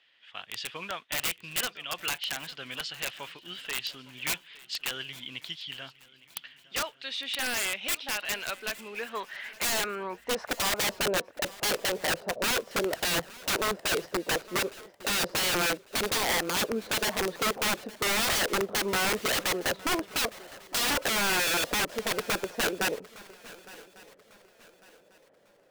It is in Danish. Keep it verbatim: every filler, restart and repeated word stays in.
fra S F Ungdom. Er det ikke netop en oplagt chance, der melder sig her for at få udfaset miljøskadelige energikilder? Jo, det synes jeg helt klart er en oplagt mulighed. Um, det skal bare være sådan, at, at folk faktisk har råd til at få udfaset i deres hjem. Uh, så dem, der er meget udsatte, har måske ikke råd til både at ændre måden til at varme deres hus på, og uh, så til at betale den